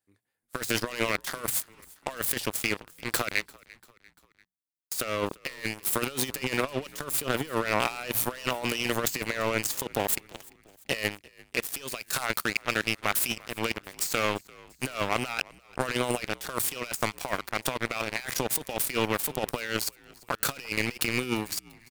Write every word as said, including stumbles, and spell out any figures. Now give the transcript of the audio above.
versus running on a turf, artificial field and cutting. So, and for those of you thinking, oh, what turf field have you ever ran on? I've ran on the University of Maryland's football field, and it feels like concrete underneath my feet and ligaments. So, no, I'm not running on like a turf field at some park. I'm talking about an actual football field where football players are cutting and making moves